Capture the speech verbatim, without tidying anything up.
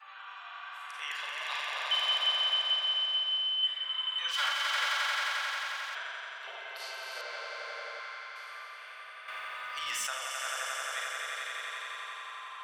في خط أحمر يرجع بوت هي السبب